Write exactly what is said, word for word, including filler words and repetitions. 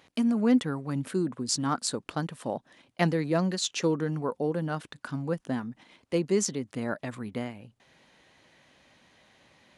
In the winter, when food was not so plentiful, and their youngest children were old enough to come with them, they visited there every day.